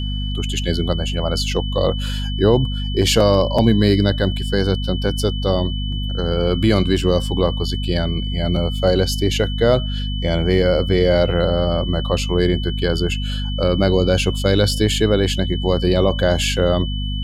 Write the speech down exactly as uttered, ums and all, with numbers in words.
is nézünk, annál is nyilván ez sokkal jobb, és a, ami még nekem kifejezetten tetszett, a Beyond Visual foglalkozik ilyen, ilyen fejlesztésekkel, ilyen vé er, meg hasonló érintőkijelzős megoldások fejlesztésével, és nekik volt egy ilyen lakás